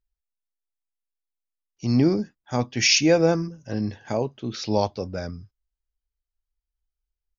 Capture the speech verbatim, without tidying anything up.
He knew how to shear them and how to slaughter them.